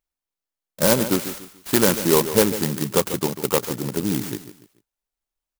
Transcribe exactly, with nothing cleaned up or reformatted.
Äänitys Silencio Helsinki kaksituhattakaksikymmentäviisi.